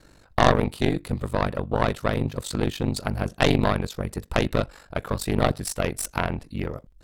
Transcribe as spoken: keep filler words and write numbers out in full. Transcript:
R and Q can provide a wide range of solutions and has A minus rated paper across the United States and Europe.